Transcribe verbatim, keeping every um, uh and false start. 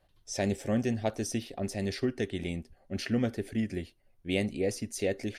Seine Freundin hatte sich an seine Schulter gelehnt und schlummerte friedlich, während er sie zärtlich